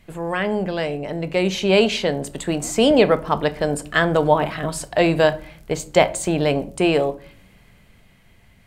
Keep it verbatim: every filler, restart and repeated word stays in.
Wrangling and negotiations between senior Republicans and the White House over this debt ceiling deal.